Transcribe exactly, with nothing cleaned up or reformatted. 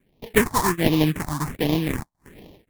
definitely getting them to understand that.